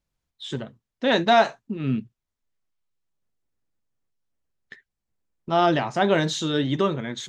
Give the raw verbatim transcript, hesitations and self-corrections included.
是的，对，但嗯，那两三个人吃一顿可能吃